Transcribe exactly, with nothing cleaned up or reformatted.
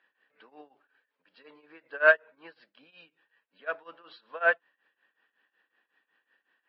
Ту, где не видать низги, я буду звать